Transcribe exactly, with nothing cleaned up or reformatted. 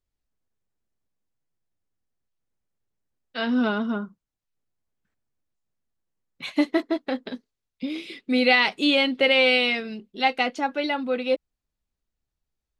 Ajá, ajá. Mira, y entre mm, la cachapa y la hamburguesa,